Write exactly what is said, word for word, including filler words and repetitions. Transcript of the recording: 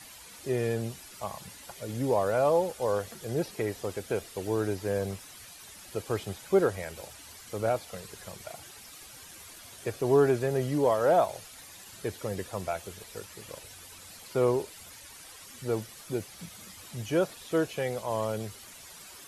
in um, a U R L, or in this case, look at this, the word is in the person's Twitter handle, so that's going to come back. If the word is in a U R L, it's going to come back as a search result. So the, the just searching on